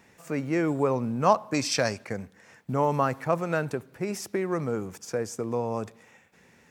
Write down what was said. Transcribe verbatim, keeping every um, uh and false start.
For you will not be shaken, nor my covenant of peace be removed, says the Lord.